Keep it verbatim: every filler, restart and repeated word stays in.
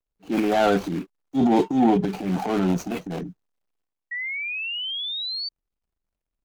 peculiarity, Ubo Ubo became Hornung's nickname.